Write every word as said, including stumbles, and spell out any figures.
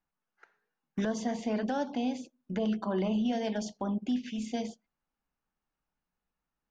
Los sacerdotes del Colegio de los Pontífices